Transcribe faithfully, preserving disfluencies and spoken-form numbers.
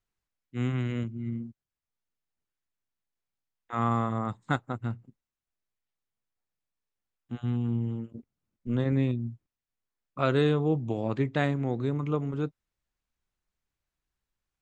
हुँ, हुँ, हुँ। हाँ। हुँ। नहीं, नहीं। अरे वो बहुत ही टाइम हो गई, मतलब मुझे